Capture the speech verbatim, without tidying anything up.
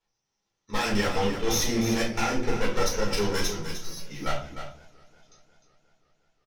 maglia molto simile anche per la stagione successiva.